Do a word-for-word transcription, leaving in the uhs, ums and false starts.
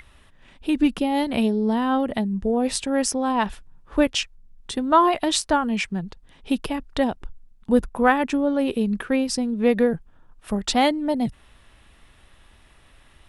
He began a loud and boisterous laugh, which, to my astonishment, he kept up, with gradually increasing vigor, for ten minutes.